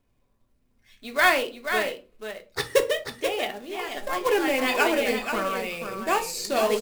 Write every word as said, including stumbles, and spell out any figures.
You're right. You're right. But, but damn, yeah. I would have been. I would have been crying. That's so.